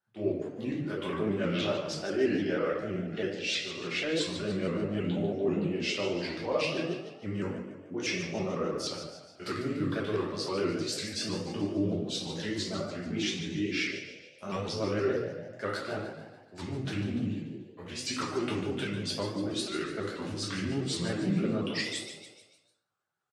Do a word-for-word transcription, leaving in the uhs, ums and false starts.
топ книг, которые у меня лежат на столе, я к ним периодически возвращаюсь. Например, «Мир новогодний» я читал уже дважды, и мне очень он нравится. Это книга, которая позволяет действительно по-другому смотреть на привычные вещи. Она позволяет как-то внутренне обрести какое-то внутреннее спокойствие, как-то взглянуть на мир, на то, что